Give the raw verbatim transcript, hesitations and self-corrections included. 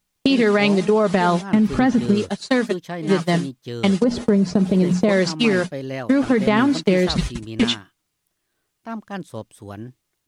Peter rang the doorbell, and presently a servant greeted them, and whispering something in Sarah's ear, drew her downstairs to the kitchen. ตามการสอบสวน